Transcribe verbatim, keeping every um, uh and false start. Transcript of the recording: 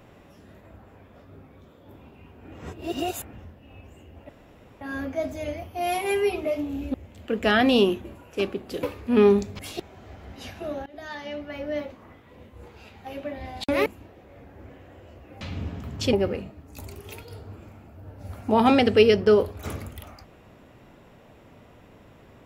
ఇప్పుడు కానీ చేపించు. చిన్నగా పోయి మొహం మీద పోయొద్దు.